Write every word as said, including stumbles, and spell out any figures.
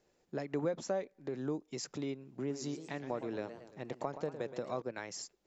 Like the website, the look is clean, breezy and modular, and the content better organized.